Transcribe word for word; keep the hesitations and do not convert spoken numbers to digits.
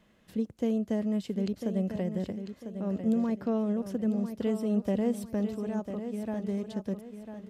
conflicte interne și de lipsă de încredere. Numai că în loc să demonstreze interes pentru reapropierea de cetățeni,